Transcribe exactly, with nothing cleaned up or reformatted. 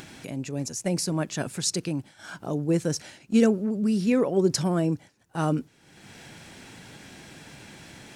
and joins us. Thanks so much uh, for sticking uh, with us. You know, we hear all the time, um,